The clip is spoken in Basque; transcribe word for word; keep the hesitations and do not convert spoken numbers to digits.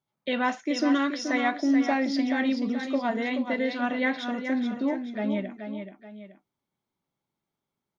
Ebazkizunak saiakuntza diseinuari buruzko galdera interesgarriak sortzen ditu, gainera.